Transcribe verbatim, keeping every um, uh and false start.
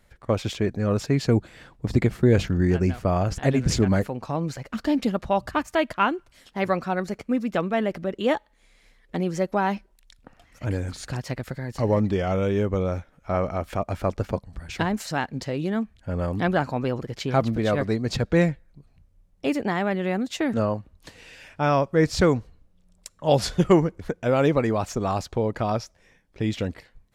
across the street in the Odyssey, so we have to get through this really fast. I, I need to slow my phone call and was like, okay, I'm doing a podcast, I can't. Like, Ron Connor was like, can we be done by like about eight? And he was like, why? I, like, I know. Just gotta take it for cards. I wanted to out of you, but uh, I, I felt I felt the fucking pressure. I'm sweating too, you know. I know. I'm not going to be able to get changed. Haven't been able sure. to eat my chippy. Eat it now when you're doing it, sure. No. Uh, right, so also, if anybody watched the last podcast, please drink